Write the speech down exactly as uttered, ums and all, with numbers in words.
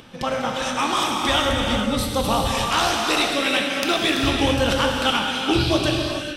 পারে না। আমার প্যারা নবী মুস্তাফা আর দেরি করে নাই, নবীর নবুয়তের হাতখানা উম্মতের